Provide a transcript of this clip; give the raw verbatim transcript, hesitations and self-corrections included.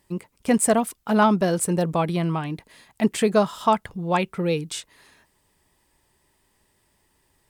can set off alarm bells in their body and mind and trigger hot white rage.